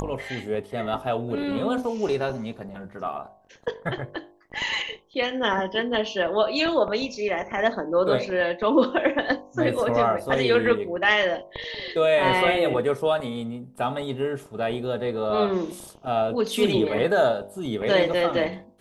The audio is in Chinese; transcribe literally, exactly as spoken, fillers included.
除了数学、天文还有物理，你要说物理，他你肯定是知道了。天哪，真的是我，因为我们一直以来猜的很多都是中国人，所以我就而且又是古代的。对，哎、所以我就说你你咱们一直处在一个这个、嗯、呃自以为的自以为的一个范围。对对对。